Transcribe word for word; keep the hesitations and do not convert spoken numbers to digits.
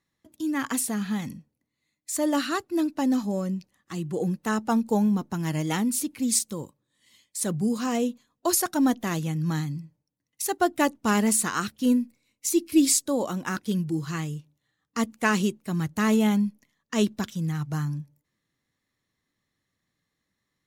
at inaasahan. Sa lahat ng panahon ay buong tapang kong mapangaralan si Kristo, sa buhay o sa kamatayan man. Sapagkat para sa akin, si Kristo ang aking buhay, at kahit kamatayan ay pakinabang.